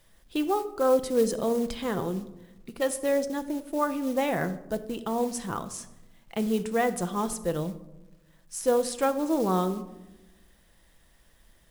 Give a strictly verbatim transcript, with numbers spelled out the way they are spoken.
He won't go to his own town, because there is nothing for him there but the almshouse, and he dreads a hospital, so struggles along